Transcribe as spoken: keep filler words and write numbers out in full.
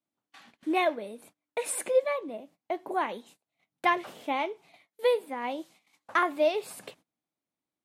newydd ysgrifennu y gwaith darllen fyddai addysg